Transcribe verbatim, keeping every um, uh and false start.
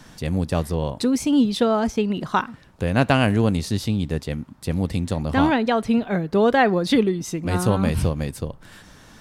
节目叫做朱心怡说心里话。对，那当然如果你是心怡的 节, 节目听众的话，当然要听耳朵带我去旅行、啊、没错没错没错。